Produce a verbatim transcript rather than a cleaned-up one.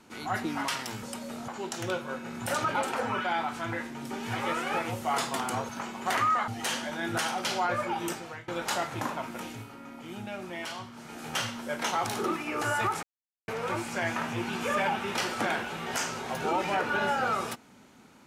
eighteen miles. Will deliver up to about one hundred, I guess twenty-five miles. Hard trucking, and then uh, otherwise we use a regular trucking company. You know now that probably sixty percent, maybe seventy percent of all of our business